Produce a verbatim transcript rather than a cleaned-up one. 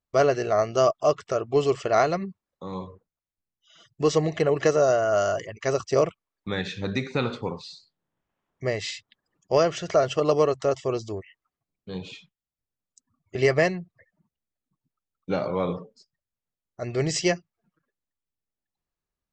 بلد اللي عندها اكتر جزر في العالم. اه. بص ممكن اقول كذا، يعني كذا اختيار. ماشي، هديك ثلاث فرص. ماشي. هو هي مش هتطلع ان شاء الله بره الثلاث فرص دول. ماشي. اليابان. لا غلط. اندونيسيا.